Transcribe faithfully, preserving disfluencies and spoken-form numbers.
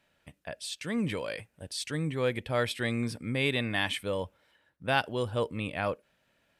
at Stringjoy. That's Stringjoy guitar strings made in Nashville. That will help me out